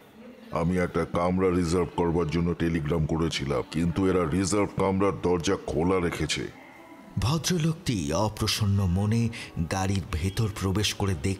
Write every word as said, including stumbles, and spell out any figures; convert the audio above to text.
আমি একটা কামরা রিজার্ভ করবার জন্য টেলিগ্রাম করেছিলাম, কিন্তু এরা রিজার্ভ কামরার দরজা খোলা রেখেছে। ভদ্রলোকটি অপ্রসন্ন মনে গাড়ির ভেতর প্রবেশ করে দেখলেন